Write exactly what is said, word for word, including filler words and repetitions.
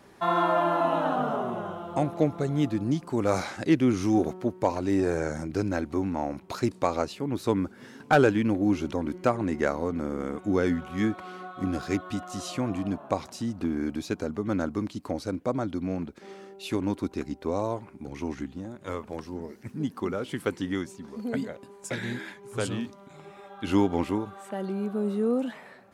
En compagnie de Nicolas et de Jour pour parler euh, d'un album en préparation. Nous sommes à la Lune Rouge dans le Tarn-et-Garonne euh, où a eu lieu une répétition d'une partie de, de cet album, un album qui concerne pas mal de monde sur notre territoire. Bonjour Julien, euh, bonjour Nicolas, je suis fatigué aussi. Moi. Oui, salut. Salut. Jour, bonjour. Salut, bonjour.